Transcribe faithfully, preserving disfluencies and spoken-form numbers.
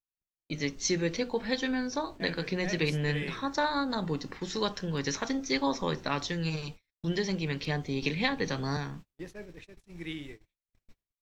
이제 집을 테이크업 해주면서 내가 걔네 집에 있는 하자나 뭐 이제 보수 같은 거 이제 사진 찍어서 이제 나중에 문제 생기면 걔한테 얘기를 해야 되잖아.